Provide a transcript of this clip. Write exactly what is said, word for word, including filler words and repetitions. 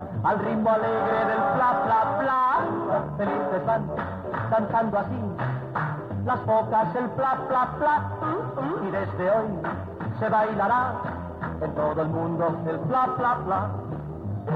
Al ritmo alegre del bla bla bla, felices van danzando así, las focas el bla bla bla, y desde hoy se bailará en todo el mundo el bla bla bla.